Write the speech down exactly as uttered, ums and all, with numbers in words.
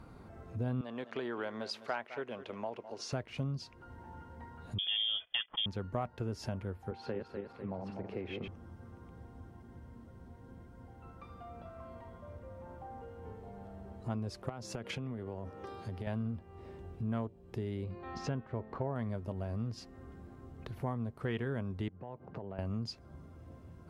Then the nuclear rim is fractured into multiple sections, and these are brought to the center for emulsification. On this cross-section, we will again note the central coring of the lens to form the crater and debulk the lens